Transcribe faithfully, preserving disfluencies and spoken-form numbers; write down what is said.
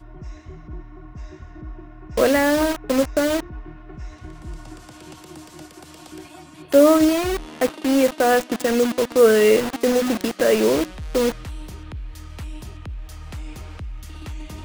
Hola, ¿cómo estás? ¿Todo bien? Aquí estaba escuchando un poco de, de musiquita y vos, ¿cómo